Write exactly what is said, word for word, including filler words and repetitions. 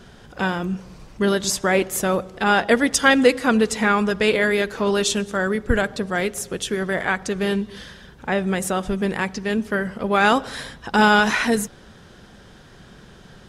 um, religious rights. So uh, every time they come to town, the Bay Area Coalition for Our Reproductive Rights, which we are very active in, I myself have been active in for a while, uh, has